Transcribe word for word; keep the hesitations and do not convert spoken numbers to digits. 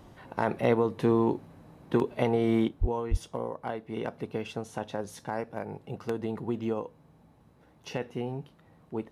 I'm able to do any voice or I P applications such as Skype, and including video chatting with